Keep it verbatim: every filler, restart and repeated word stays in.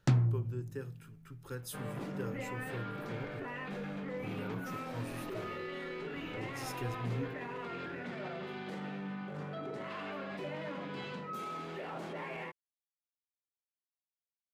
pommes de terre tout, tout prêtes sous vide à chauffer au micro-ondes. Et alors ça prend juste euh, dix à quinze minutes.